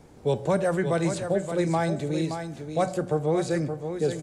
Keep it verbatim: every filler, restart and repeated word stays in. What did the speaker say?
will put everybody's hopefully mind to ease. What they're proposing is